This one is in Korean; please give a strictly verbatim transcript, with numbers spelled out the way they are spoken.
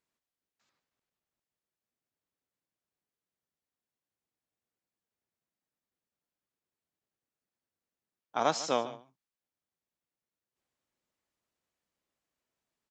알았어.